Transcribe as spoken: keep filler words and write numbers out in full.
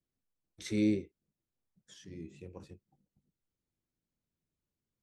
Sí, sí, cien por ciento.